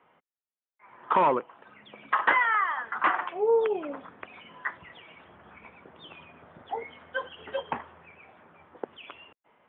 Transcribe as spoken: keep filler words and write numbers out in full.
Call it. Ah! Ooh.